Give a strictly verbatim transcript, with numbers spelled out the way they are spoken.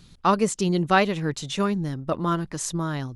Augustine invited her to join them, but Monica smiled.